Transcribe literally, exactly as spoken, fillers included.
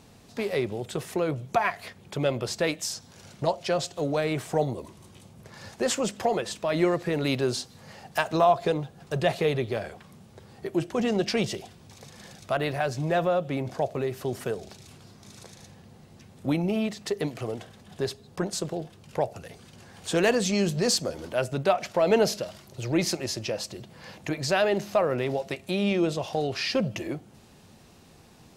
be able to flow back to member states, not just away from them. This was promised by European leaders at Laeken a decade ago. It was put in the treaty, but it has never been properly fulfilled. We need to implement this principle properly. So let us use this moment, as the Dutch Prime Minister has recently suggested, to examine thoroughly what the E U as a whole should do